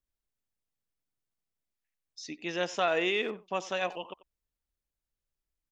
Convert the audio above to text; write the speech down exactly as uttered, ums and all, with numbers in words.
Se quiser sair, eu posso sair a qualquer